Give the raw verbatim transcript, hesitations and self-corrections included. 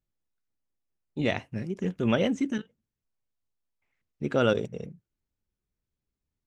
Iya, nah itu lumayan sih tuh. Ini kalau